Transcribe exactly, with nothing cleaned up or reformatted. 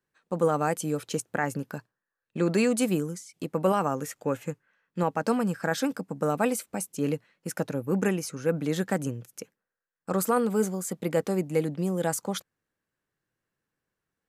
побаловать ее в честь праздника. Люда и удивилась, и побаловалась кофе. Ну а потом они хорошенько побаловались в постели, из которой выбрались уже ближе к одиннадцати. Руслан вызвался приготовить для Людмилы роскошный